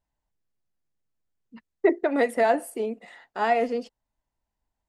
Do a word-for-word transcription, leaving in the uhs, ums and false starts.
Mas é assim. Ai, a gente